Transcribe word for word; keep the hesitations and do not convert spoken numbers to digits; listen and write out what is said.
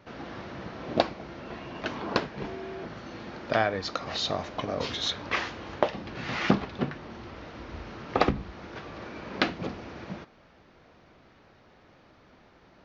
That is called soft close.